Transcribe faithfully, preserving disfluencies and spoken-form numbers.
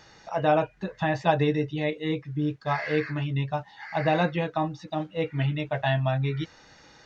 अदालत फैसला दे देती है एक वीक का, एक महीने का, अदालत जो है कम से कम एक महीने का टाइम मांगेगी।